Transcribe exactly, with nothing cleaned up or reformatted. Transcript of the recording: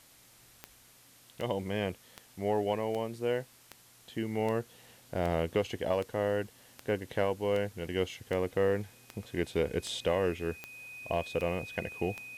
Oh man, more one oh ones there. Two more. Uh, Ghost Trick Alucard, Gaga Cowboy, another Ghost Trick Alucard. Looks like it's, uh, its stars are offset on it. It's kind of cool.